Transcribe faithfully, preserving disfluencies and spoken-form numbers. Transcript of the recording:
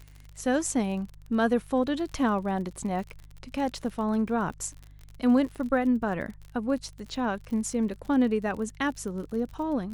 So saying, Mother folded a towel round its neck to catch the falling drops, and went for bread and butter, of which the child consumed a quantity that was absolutely appalling.